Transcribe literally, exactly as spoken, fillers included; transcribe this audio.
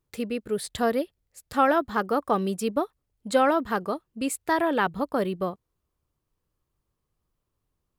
ପୃଥିବୀ ପୃଷ୍ଠରେ ସ୍ଥଳଭାଗ କମିଯିବ, ଜଳଭାଗ ବିସ୍ତାର ଲାଭ କରିବ ।